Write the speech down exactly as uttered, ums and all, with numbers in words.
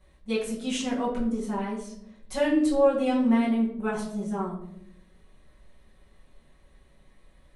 The executioner opened his eyes, turned toward the young man and grasped his arm.